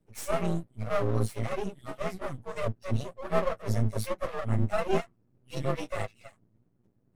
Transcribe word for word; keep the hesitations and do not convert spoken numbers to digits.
Extremis i revolucionaris liles van poder obtenir una representació parlamentària minoritària.